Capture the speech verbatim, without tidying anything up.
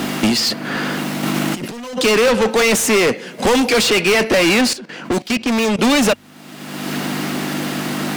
isso. E por não querer, eu vou conhecer como que eu cheguei até isso, o que que me induz a